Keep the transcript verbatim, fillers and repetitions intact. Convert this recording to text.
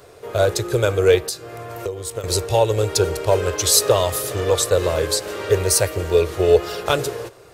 uh, to commemorate those members of Parliament and parliamentary staff who lost their lives in the Second World War. And